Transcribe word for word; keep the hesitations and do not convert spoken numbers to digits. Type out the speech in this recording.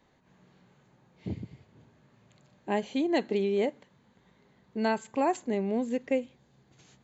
афина привет нас классной музыкой